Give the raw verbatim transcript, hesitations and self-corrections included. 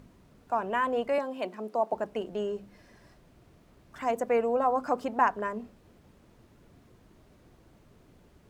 ก่อนหน้านี้ก็ยังเห็นทำตัวปกติดีใครจะไปรู้เราว่าเขาคิดแบบนั้น